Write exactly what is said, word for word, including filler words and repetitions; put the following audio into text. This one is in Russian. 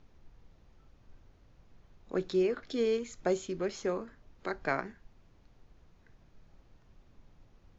Окей, окей, спасибо, все, пока.